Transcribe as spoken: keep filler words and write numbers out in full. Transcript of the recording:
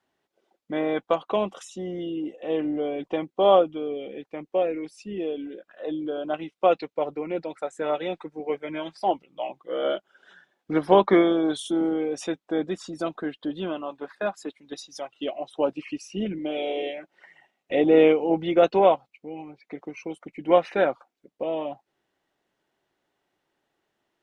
Mais par contre, si elle, elle t'aime pas de, elle t'aime pas elle aussi, elle, elle euh, n'arrive pas à te pardonner, donc ça sert à rien que vous reveniez ensemble. Donc, euh, je vois que ce, cette décision que je te dis maintenant de faire, c'est une décision qui est en soi difficile, mais elle est obligatoire, tu vois. C'est quelque chose que tu dois faire. C'est pas,